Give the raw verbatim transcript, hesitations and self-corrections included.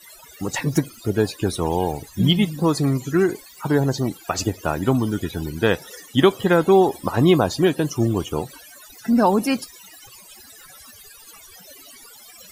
뭐 잔뜩 배달시켜서 이 리터 생주를 하루에 하나씩 마시겠다 이런 분들 계셨는데 이렇게라도 많이 마시면 일단 좋은 거죠. 근데 어제